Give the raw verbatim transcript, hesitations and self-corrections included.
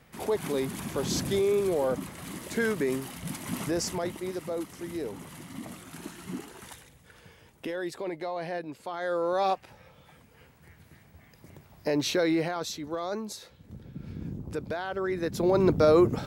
quickly for skiing or tubing, this might be the boat for you. Gary's going to go ahead and fire her up and show you how she runs. The battery that's on the boat